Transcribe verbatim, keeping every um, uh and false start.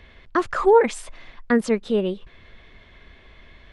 "Of course," answered Katy.